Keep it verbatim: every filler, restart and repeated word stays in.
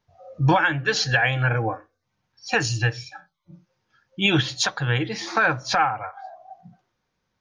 Buɛendas d Ɛin Ṛwa, ta sdat ta, yiwet d taqbaylit, tayeḍ d taɛrabt.